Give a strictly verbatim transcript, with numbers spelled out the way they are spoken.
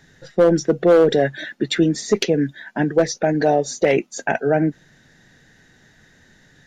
forms the border between Sikkim and West Bengal states at Rang.